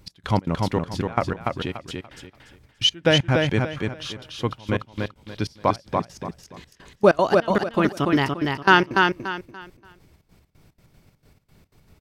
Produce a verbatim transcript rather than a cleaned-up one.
to comment constructive outrage. Should they have been punished for comment despite this? Well, a number of points on that. Um, um, um,